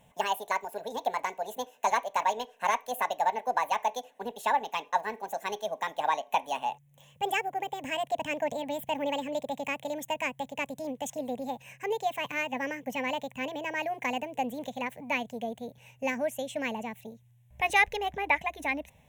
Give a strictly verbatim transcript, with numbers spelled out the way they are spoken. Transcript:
यहाँ ऐसी इतलात मौसूल हुई है कि मर्दान पुलिस ने कल रात एक कार्रवाई में हेरात के साबिक गवर्नर को बाजियाब करके उन्हें पेशावर में कायम अफगान कौंसलखाने के हुकाम के हवाले कर दिया है। पंजाब हुकूमत ने भारत के पठानकोट एयरबेस पर होने वाले हमले की तहकीकात के लिए मुश्तरका तहकीकाती टीम तश्कील दे दी है। हमले की एफ आई आर रवामा गुजरांवाला के थाने में नामालूम कालादम तंजीम के खिलाफ दायर की गई थी। लाहौर से शुमाइला जाफरी। पंजाब के महकमा दाखिला की जानिब